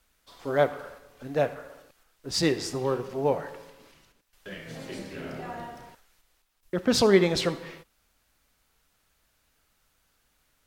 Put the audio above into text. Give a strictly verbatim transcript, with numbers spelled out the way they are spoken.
forever and ever. This is the word of the Lord. Thanks be to God. Your epistle reading is from